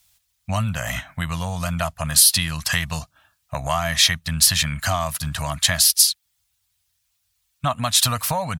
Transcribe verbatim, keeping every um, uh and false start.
One day we will all end up on his steel table, a Y-shaped incision carved into our chests. Not much to look forward